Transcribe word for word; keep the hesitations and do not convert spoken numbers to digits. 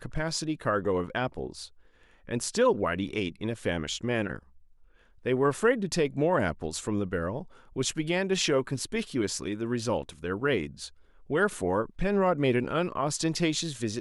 capacity cargo of apples, and still Whitey ate in a famished manner. They were afraid to take more apples from the barrel, which began to show conspicuously the result of their raids. Wherefore, Penrod made an unostentatious visit